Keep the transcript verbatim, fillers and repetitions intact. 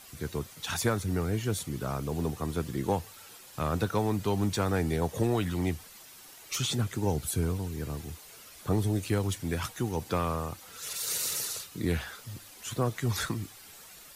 이렇게 또 자세한 설명을 해주셨습니다. 너무너무 감사드리고, 아, 안타까운 또 문자 하나 있네요. 공오일육 님, 출신 학교가 없어요. 라고. 방송에 기여하고 싶은데 학교가 없다. 예. 초등학교는